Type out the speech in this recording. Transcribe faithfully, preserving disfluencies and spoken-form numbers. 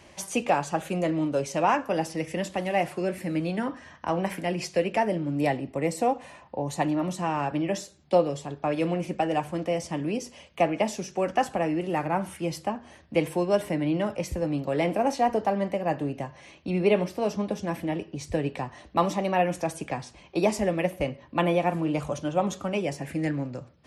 Las chicas al fin del mundo y se va con la selección española de fútbol femenino a una final histórica del Mundial y por eso os animamos a veniros todos al pabellón municipal de la Fuente de San Luis, que abrirá sus puertas para vivir la gran fiesta del fútbol femenino este domingo. La entrada será totalmente gratuita y viviremos todos juntos una final histórica. Vamos a animar a nuestras chicas, ellas se lo merecen, van a llegar muy lejos, nos vamos con ellas al fin del mundo.